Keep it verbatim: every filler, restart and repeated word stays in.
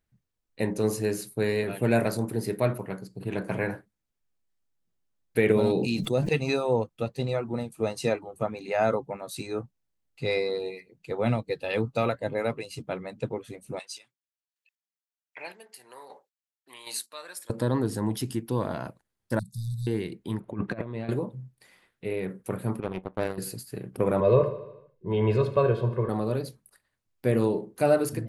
Entonces fue, fue Vale. la razón principal por la que escogí la carrera. Bueno, Pero ¿y tú has tenido, tú has tenido alguna influencia de algún familiar o conocido que, que, bueno, que te haya gustado la carrera principalmente por su influencia? realmente no. Mis padres trataron desde muy chiquito a de inculcarme algo. Eh, por ejemplo, mi papá es este, programador, mi- mis dos padres son programadores, pero cada vez que